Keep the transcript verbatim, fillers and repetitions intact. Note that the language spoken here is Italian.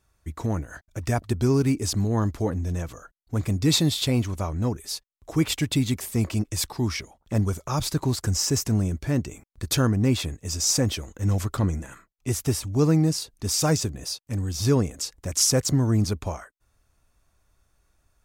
Corner, adaptability is more important than ever. When conditions change without notice, quick strategic thinking is crucial. And with obstacles consistently impending, determination is essential in overcoming them. It's this willingness, decisiveness, and resilience that sets Marines apart.